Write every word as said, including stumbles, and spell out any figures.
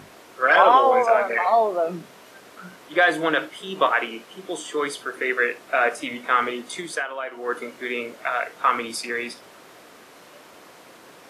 Gradible all ones on there. All of them. You guys won a Peabody, People's Choice for Favorite uh, T V Comedy, two Satellite Awards, including uh, comedy series.